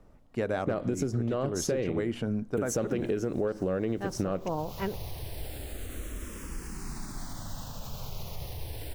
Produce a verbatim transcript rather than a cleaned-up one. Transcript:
get out now, of this is not saying situation that, that something isn't worth learning if That's it's not. So cool. And